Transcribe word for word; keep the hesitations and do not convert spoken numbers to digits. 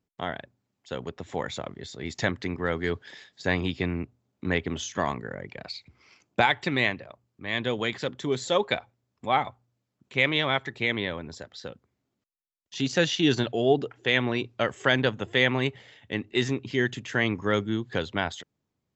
All right. So with the Force, obviously. He's tempting Grogu, saying he can make him stronger, I guess. Back to Mando. Mando wakes up to Ahsoka. Wow. Cameo after cameo in this episode. She says she is an old family or friend of the family and isn't here to train Grogu because Master